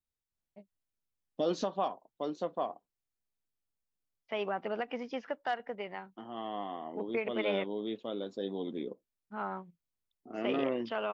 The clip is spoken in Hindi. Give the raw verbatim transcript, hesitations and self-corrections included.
फलसफा। फलसफा। सही बात है, मतलब किसी चीज का तर्क देना। हाँ वो वो भी पेड़ पे फल है, रह। वो भी फल है, सही बोल रही हो। हाँ। है ना। सही है, चलो।